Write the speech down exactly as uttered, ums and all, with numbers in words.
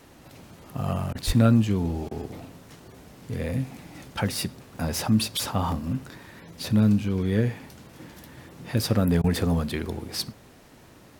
아, 지난주에 팔십, 아, 삼십사 항 지난주에 해설한 내용을 제가 먼저 읽어보겠습니다.